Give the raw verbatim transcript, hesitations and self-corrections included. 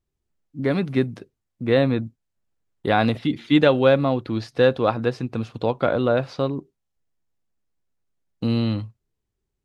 جامد جدا. جامد. يعني في في دوامة وتويستات واحداث انت مش متوقع ايه اللي هيحصل. امم.